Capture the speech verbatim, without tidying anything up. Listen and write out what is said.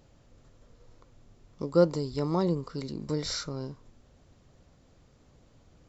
угадай я маленькая или большая